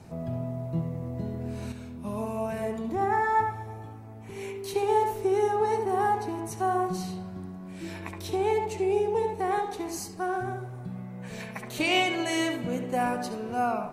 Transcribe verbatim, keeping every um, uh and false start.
Oh, and I can't feel without your touch. I can't dream without your smile. I can't live without your love.